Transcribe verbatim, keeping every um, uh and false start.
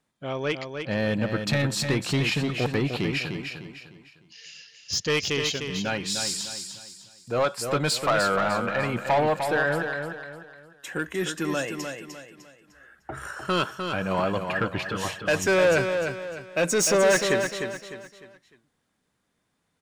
Uh, lake. Uh, lake. And number and ten, number staycation, staycation or vacation. vacation. Staycation. Staycation. Nice. nice. That's the misfire, the misfire round. round. Any follow-ups follow there, Eric? Turkish, Turkish delight. delight. Huh. I know, I love I know, Turkish delight. That's a, that's a selection. That's a selection.